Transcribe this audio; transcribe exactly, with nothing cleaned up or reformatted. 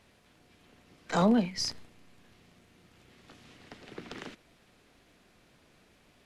Always.